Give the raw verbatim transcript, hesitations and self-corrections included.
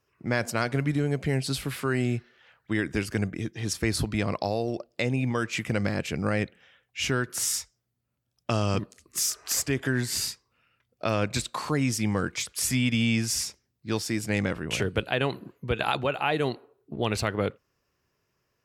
Matt's not going to be doing appearances for free. We're there's going to be his face will be on all any merch you can imagine, right? Shirts, uh, s- stickers, uh, just crazy merch, C Ds. You'll see his name everywhere. Sure, but I don't. But I, what I don't want to talk about